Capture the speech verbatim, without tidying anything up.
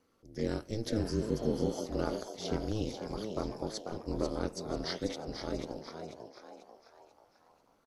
Der intensive Geruch nach Chemie macht beim Auspacken bereits einen schlechten Eindruck.